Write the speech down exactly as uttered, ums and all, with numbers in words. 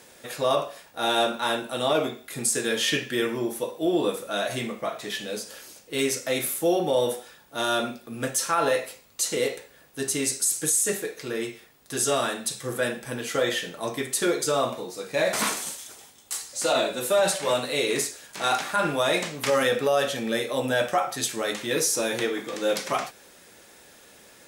club, um, and, and I would consider should be a rule for all of uh, HEMA practitioners, is a form of um, metallic tip that is specifically designed to prevent penetration. I'll give two examples, okay? So the first one is uh, Hanway, very obligingly, on their practice rapiers. So here we've got the practice.